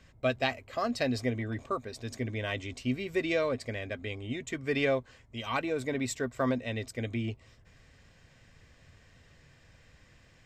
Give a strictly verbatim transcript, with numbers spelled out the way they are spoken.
but that content is going to be repurposed. It's going to be an I G T V video. It's going to end up being a YouTube video. The audio is going to be stripped from it, and it's going to be